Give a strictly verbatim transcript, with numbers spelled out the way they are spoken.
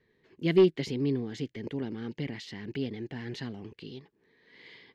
ja viittasi minua sitten tulemaan perässään pienempään salonkiin.